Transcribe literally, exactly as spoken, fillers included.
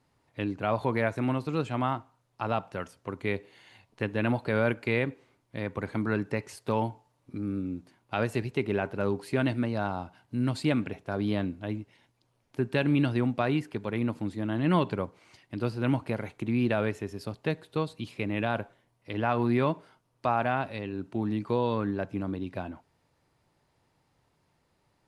El trabajo que hacemos nosotros se llama adapters, porque te- tenemos que ver que, eh, por ejemplo, el texto, mm, a veces viste que la traducción es media, no siempre está bien. Hay t- términos de un país que por ahí no funcionan en otro. Entonces tenemos que reescribir a veces esos textos y generar el audio para el público latinoamericano.